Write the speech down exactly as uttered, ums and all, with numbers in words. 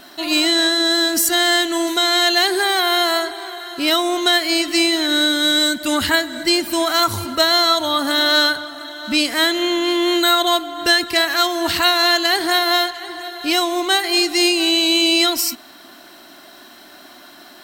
الإنسان ما لها يومئذ تحدث أخبارها بأن ربك أوحى لها يومئذ يصدر